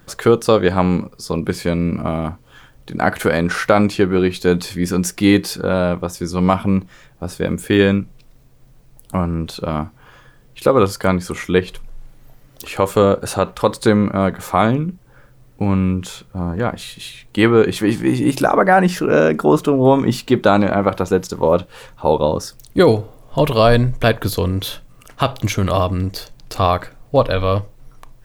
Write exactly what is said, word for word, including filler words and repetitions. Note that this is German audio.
ist kürzer. Wir haben so ein bisschen äh, den aktuellen Stand hier berichtet, wie es uns geht, äh, was wir so machen, was wir empfehlen. Und äh, ich glaube, das ist gar nicht so schlecht. Ich hoffe, es hat trotzdem äh, gefallen. Und äh, ja, ich, ich gebe, ich, ich, ich laber gar nicht äh, groß drum rum. Ich gebe Daniel einfach das letzte Wort. Hau raus. Jo, haut rein, bleibt gesund. Habt einen schönen Abend, Tag, whatever.